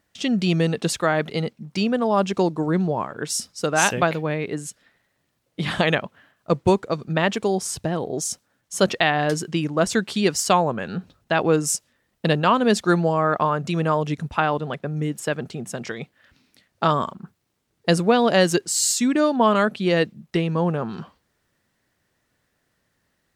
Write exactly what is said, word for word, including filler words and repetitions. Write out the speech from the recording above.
Christian demon described in Demonological Grimoires. So that, Sick. by the way, is, yeah, I know, a book of magical spells, such as the Lesser Key of Solomon. That was an anonymous grimoire on demonology compiled in like the mid-seventeenth century. Um, as well as Pseudo-Monarchia Daemonum.